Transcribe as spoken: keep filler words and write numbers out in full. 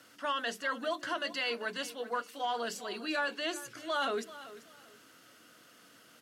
promise there will come a day where this will work flawlessly. We are this close.